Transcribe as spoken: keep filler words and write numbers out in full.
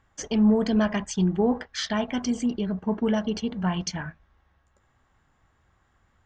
Im Modemagazin Vogue steigerte sie ihre Popularität weiter.